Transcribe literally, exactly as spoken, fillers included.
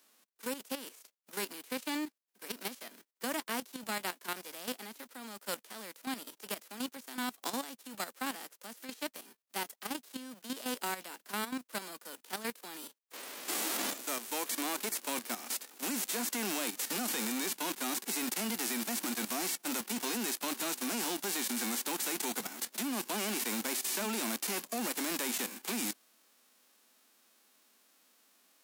Great taste, great nutrition, great mission. Go to I Q bar dot com today and enter promo code Keller twenty to get twenty percent off all I Q Bar products plus free shipping. That's I Q bar dot com, promo code Keller twenty. The Vox Markets Podcast with Justin Waite. Nothing in this podcast is intended as investment advice, and the people in this podcast may hold positions in the stocks they talk about. Do not buy anything based solely on a tip or recommendation. Please